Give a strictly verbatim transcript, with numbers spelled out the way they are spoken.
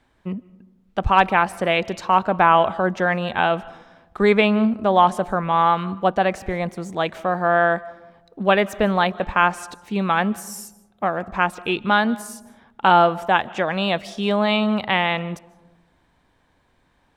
the podcast today to talk about her journey of grieving the loss of her mom, what that experience was like for her, what it's been like the past few months or the past eight months of that journey of healing and